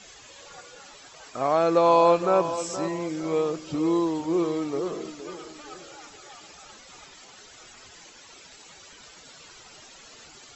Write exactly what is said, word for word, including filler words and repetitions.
على نفسي وأتوب إليك